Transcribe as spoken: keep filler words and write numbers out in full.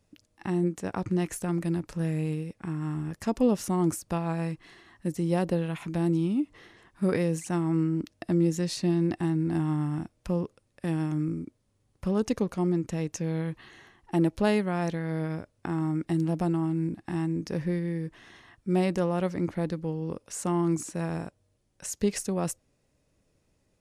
And up next, I'm gonna play uh, a couple of songs by Ziad Al-Rahbani, who is um, a musician and uh, pol- um, political commentator and a playwright um, in Lebanon, and who made a lot of incredible songs that speaks to us